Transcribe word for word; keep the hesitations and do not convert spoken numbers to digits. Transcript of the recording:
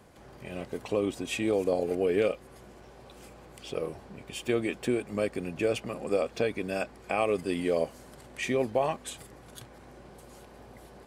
and I could close the shield all the way up. So you can still get to it and make an adjustment without taking that out of the uh, shield box.